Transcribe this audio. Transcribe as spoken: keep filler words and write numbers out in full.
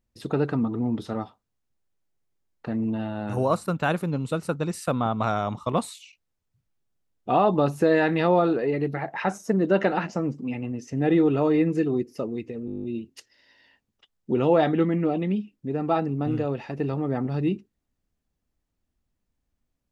سوكا ده كان مجنون بصراحة. كان هو اه اصلا انت عارف ان المسلسل ده لسه ما ما ما خلصش. آه، بس يعني هو ال- يعني بح- حاسس ان ده كان احسن يعني السيناريو اللي هو ينزل ويتص... ويت... وي... واللي هو يعملوا منه انمي بعيدا بقى عن المانجا امم والحاجات اللي هما بيعملوها دي.